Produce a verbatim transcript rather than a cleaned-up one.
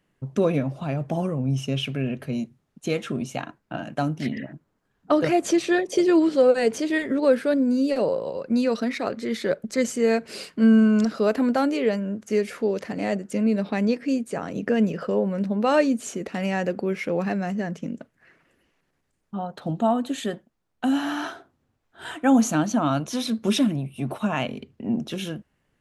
多元化，要包容一些，是不是可以接触一下呃当地人？对，OK，其实其实无所谓。其实如果说你有你有很少的这是这些，嗯，和他们当地人接触谈恋爱的经历的话，你也可以讲一个你和我们同胞一起谈恋爱的故事，我还蛮想听的。哦，同胞就是啊，让我想想啊，就是不是很愉快，嗯，就是。